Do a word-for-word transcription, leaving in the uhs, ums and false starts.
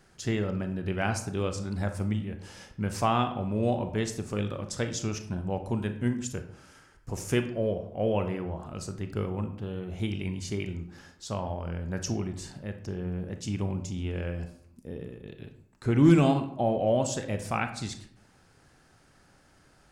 men det værste, det var altså den her familie med far og mor og bedsteforældre og tre søskende, hvor kun den yngste på fem år overlever. Altså det gør ondt øh, helt ind i sjælen. Så øh, naturligt, at, øh, at Giroen de øh, øh, kørte udenom, og også at faktisk